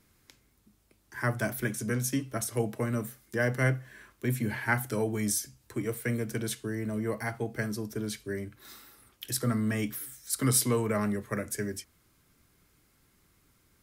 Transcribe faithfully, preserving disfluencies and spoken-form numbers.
have that flexibility. That's the whole point of the iPad. But if you have to always put your finger to the screen or your Apple Pencil to the screen, it's going to make, it's going to slow down your productivity.